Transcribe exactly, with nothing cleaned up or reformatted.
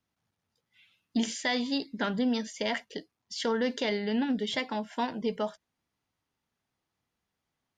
Il s'agit d'un demi-cercle sur lequel le nom de chaque enfant déporté.